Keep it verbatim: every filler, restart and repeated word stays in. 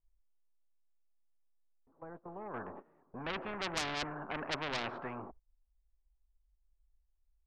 declares the Lord, making the land an everlasting